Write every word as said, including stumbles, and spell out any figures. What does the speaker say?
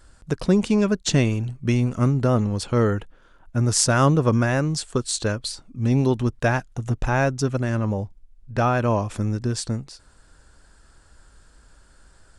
The clinking of a chain being undone was heard, and the sound of a man's footsteps, mingled with that of the pads of an animal, died off in the distance.